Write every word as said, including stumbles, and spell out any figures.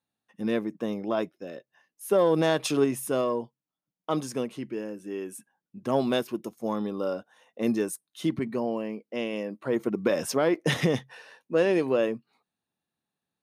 and everything like that. So naturally, so I'm just going to keep it as is. Don't mess with the formula and just keep it going and pray for the best, right? But anyway,